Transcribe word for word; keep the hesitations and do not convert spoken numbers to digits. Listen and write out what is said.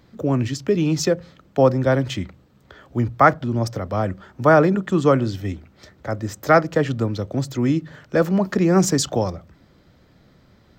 com anos de experiência, podem garantir. O impacto do nosso trabalho vai além do que os olhos veem. Cada estrada que ajudamos a construir leva uma criança à escola.